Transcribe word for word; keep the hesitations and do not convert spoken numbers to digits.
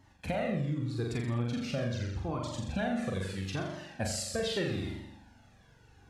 can use the Technology Trends report to plan for the future, especially